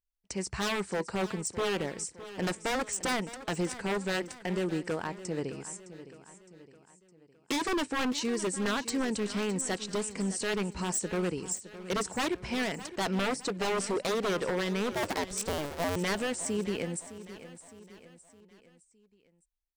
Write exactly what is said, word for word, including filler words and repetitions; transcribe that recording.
his powerful co-conspirators, and the full extent of his covert and illegal activities. Even if one chooses not to entertain such disconcerting possibilities, it is quite apparent that most of those who aided or enabled Epstein will never see the